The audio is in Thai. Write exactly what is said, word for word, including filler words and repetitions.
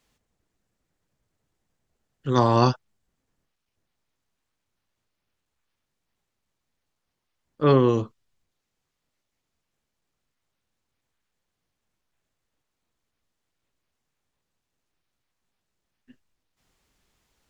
หรอเออ